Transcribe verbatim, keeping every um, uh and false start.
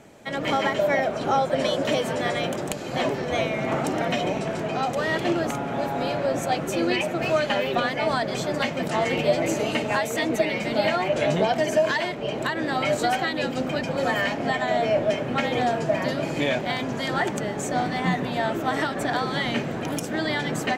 And a callback for all the main kids, and then I then from there. Uh, what happened was with me was like two weeks before the final audition, like with all the kids, I sent in a video because I I don't know, it was just kind of a quick little thing that I wanted to do, yeah. And they liked it, so they had me uh, fly out to L A. It was really unexpected.